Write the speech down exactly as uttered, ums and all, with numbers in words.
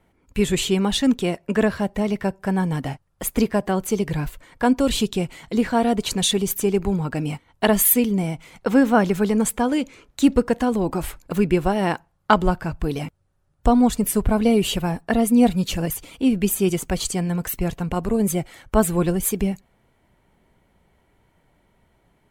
Пишущие машинки грохотали, как канонада. Стрекотал телеграф. Конторщики лихорадочно шелестели бумагами. Рассыльные вываливали на столы кипы каталогов, выбивая облака пыли. Помощница управляющего разнервничалась и в беседе с почтенным экспертом по бронзе позволила себе